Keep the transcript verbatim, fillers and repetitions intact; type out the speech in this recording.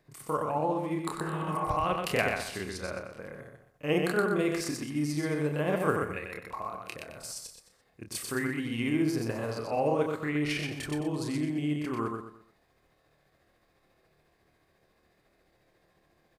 For all of you creative podcasters out there, Anchor makes it easier than ever to make a podcast. It's free to use and has all the creation tools you need to re-